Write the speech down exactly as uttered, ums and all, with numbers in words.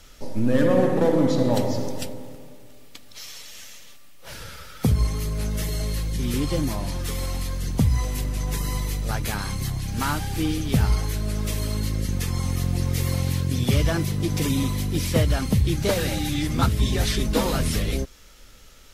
Nemamo problem sa novcem. Idemo lagano, mafija. I jedan, i tri, i sedam, i devet, mafijaši dolaze.